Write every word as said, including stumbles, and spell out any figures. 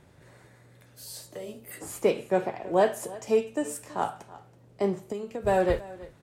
Steak. Steak. Okay, let's take this cup and think about it